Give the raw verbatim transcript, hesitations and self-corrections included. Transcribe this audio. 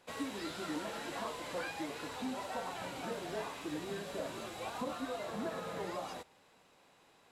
Tokyo Metro Ride.